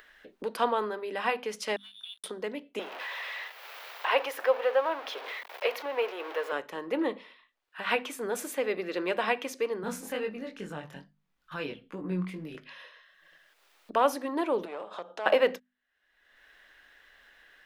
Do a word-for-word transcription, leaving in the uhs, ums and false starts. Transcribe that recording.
Bu tam anlamıyla herkes çevre olsun demek değil. Herkesi kabul edemem ki. Etmemeliyim de zaten, değil mi? Herkesi nasıl sevebilirim ya da herkes beni nasıl sevebilir ki zaten? Hayır, bu mümkün değil. Bazı günler oluyor. Hatta evet,